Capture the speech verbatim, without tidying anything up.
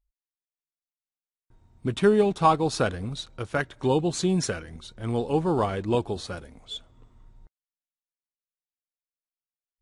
Material toggle settings affect global scene settings and will override local settings.